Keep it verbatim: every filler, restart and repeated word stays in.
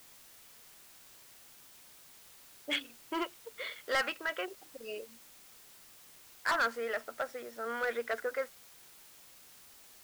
La Big Mac es... sí. Ah, no, sí, las papas sí, son muy ricas. Creo que es